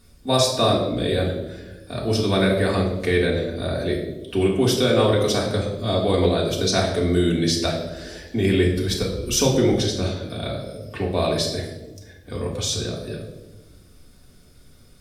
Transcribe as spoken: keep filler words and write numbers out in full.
vastaa meidän uusiutuvan energiahankkeiden, eli tuulipuistojen ja aurinkosähkövoimalaitosten sähkön myynnistä, niihin liittyvistä sopimuksista globaalisti Euroopassa ja, ja